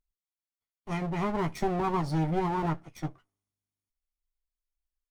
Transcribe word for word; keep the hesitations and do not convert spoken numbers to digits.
Em bi hev re çûn nava zêwiya wan a biçûk.